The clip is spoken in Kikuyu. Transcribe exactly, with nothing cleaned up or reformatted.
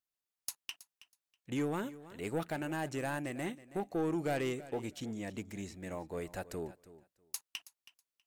Riũa rĩgwakana na njĩra nene gũkũ ũrugarĩ ũgĩkinyia degrees mĩrongo ĩtatũ.